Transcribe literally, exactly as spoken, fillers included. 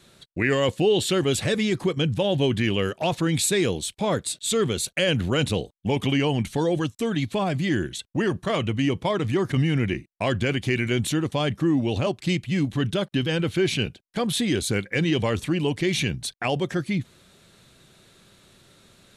We are a full-service heavy equipment Volvo dealer offering sales, parts, service, and rental. Locally owned for over thirty-five years, we're proud to be a part of your community. Our dedicated and certified crew will help keep you productive and efficient. Come see us at any of our three locations: Albuquerque,